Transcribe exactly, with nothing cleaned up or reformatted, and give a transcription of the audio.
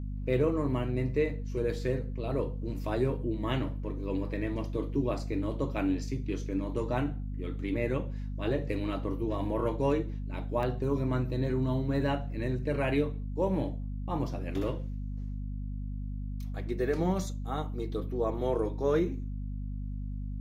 pero normalmente suele ser, claro, un fallo humano, porque como tenemos tortugas que no tocan en sitios que no tocan, yo el primero, ¿vale? Tengo una tortuga morrocoy, la cual tengo que mantener una humedad en el terrario. ¿Cómo? Vamos a verlo. Aquí tenemos a mi tortuga morrocoy.